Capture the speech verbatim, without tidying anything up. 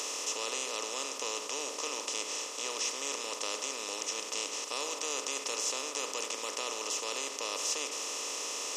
ولسوالۍ اړوند په دوو کلو کې یو شمېر معتادین موجود دي او د دې ترڅنګ د برګ مټال ولسوالۍ په افسۍ